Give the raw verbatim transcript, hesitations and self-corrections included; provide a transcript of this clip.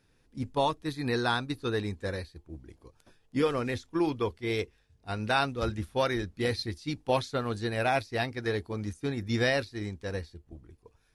ipotesi nell'ambito dell'interesse pubblico. Io non escludo che andando al di fuori del P S C possano generarsi anche delle condizioni diverse di interesse pubblico,